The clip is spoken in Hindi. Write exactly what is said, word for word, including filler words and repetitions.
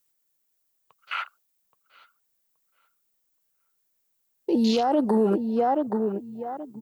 यार घूम यार घूम यार